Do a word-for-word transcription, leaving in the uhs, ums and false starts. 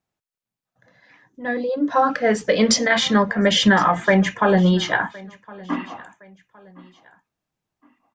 Nolene Parker is the International Commissioner of French Polynesia.